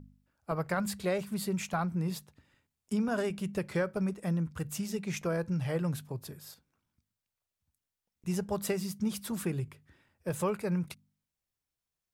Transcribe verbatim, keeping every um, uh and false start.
Aber ganz gleich, wie sie entstanden ist, immer reagiert der Körper mit einem präzise gesteuerten Heilungsprozess. Dieser Prozess ist nicht zufällig, er folgt einem